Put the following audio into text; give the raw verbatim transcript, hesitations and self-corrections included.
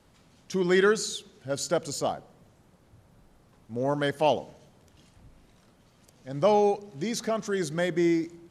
Two leaders have stepped aside. More may follow. And though these countries may be